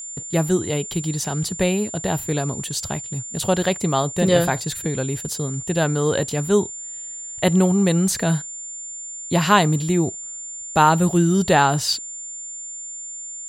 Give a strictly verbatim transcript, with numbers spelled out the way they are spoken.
Jeg ved, at jeg ikke kan give det samme tilbage, og der føler jeg mig utilstrækkelig. Jeg tror, det er rigtig meget den, ja. jeg faktisk føler lige for tiden. Det der med, at jeg ved, at nogle mennesker, jeg har i mit liv, bare vil rydde deres